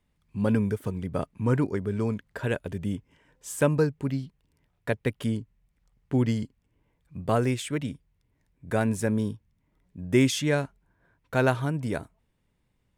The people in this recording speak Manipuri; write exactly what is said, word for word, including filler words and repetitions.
ꯃꯅꯨꯡꯗ ꯐꯪꯂꯤꯕ ꯃꯔꯨꯑꯣꯏꯕ ꯂꯣꯟ ꯈꯔ ꯑꯗꯨꯗꯤ ꯁꯝꯕꯜꯄꯨꯔꯤ, ꯀꯠꯇꯛꯀꯤ, ꯄꯨꯔꯤ, ꯕꯥꯂꯦꯁ꯭ꯋꯥꯔꯤ, ꯒꯟꯖꯥꯃꯤ, ꯗꯦꯁꯤꯌꯥ, ꯀꯥꯂꯥꯍꯟꯗꯤꯌꯥ,